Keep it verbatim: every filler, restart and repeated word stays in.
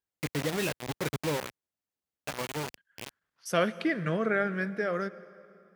que te llame la atención, por ejemplo, o algo. ¿Sabes qué? No, realmente ahora